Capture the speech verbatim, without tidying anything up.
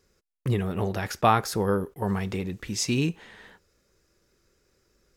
you know, an old Xbox or or my dated P C.